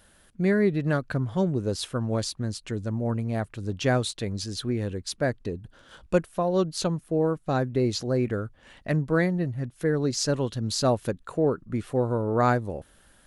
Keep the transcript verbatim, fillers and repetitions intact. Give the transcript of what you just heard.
Mary did not come home with us from Westminster the morning after the joustings as we had expected, but followed some four or five days later, and Brandon had fairly settled himself at court before her arrival.